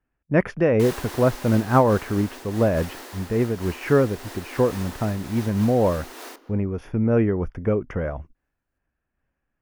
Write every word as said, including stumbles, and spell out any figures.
Next day it took less than an hour to reach the ledge, and David was sure that he could shorten the time even more when he was familiar with the goat trail.